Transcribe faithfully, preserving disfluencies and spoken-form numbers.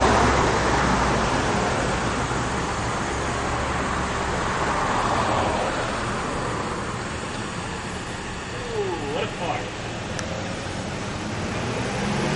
Ooh, what a car.